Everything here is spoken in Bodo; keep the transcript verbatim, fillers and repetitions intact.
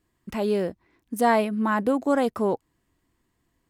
थायो, जाय माद' गरायखौ